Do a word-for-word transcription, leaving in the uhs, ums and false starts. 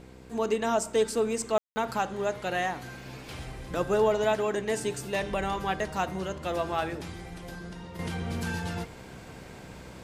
મોદીના હસ્તે એકસો વીસ કરોડના ખાતમુહૂર્ત કરાયા। ડભોઈ વડોદરા રોડને સિક્સ લેન બનાવવા માટે ખાતમુહૂર્ત કરવામાં આવ્યું।